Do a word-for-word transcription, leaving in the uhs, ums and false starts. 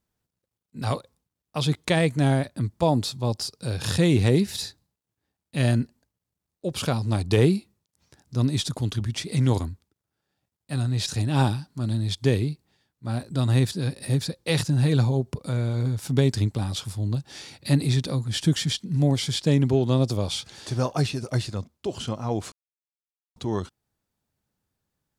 Nou, als ik kijk naar een pand wat uh, G heeft en opschaalt naar D, dan is de contributie enorm. En dan is het geen A, maar dan is het D. Maar dan heeft, uh, heeft er echt een hele hoop uh, verbetering plaatsgevonden. En is het ook een stuk more sustainable dan het was. Terwijl als je, als je dan toch zo'n oude kantoor